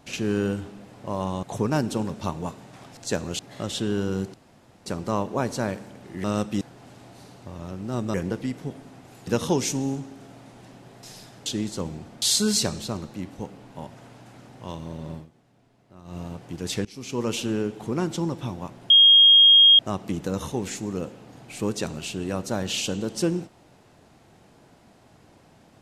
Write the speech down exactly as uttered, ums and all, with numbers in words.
是呃苦难中的盼望，讲的是呃是讲到外在呃比呃那么人的逼迫。你的后书是一种思想上的逼迫哦哦呃彼得前书说的是苦难中的盼望，那彼得后书的所讲的是要在神的真